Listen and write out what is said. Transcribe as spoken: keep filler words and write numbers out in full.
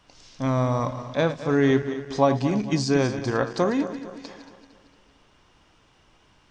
uh, every plugin is a directory.